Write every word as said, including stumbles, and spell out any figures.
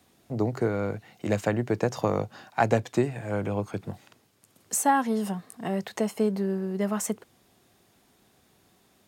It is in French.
Donc, euh, il a fallu peut-être euh, adapter euh, le recrutement. Ça arrive, euh, tout à fait, de, d'avoir cette